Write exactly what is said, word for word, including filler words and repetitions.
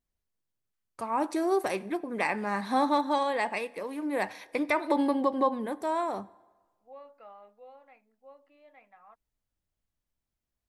Có chứ, vậy lúc đạn mà hơ hơ hơ là phải kiểu giống như là đánh trống bum bum bum bum nữa cơ. Quơ cờ quơ này quơ kia này nọ.